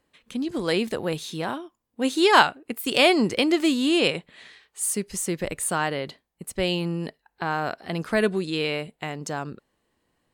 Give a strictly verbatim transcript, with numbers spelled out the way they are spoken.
Can you believe that we're here? We're here. It's the end, end of the year. Super, super excited. It's been uh, an incredible year, and um,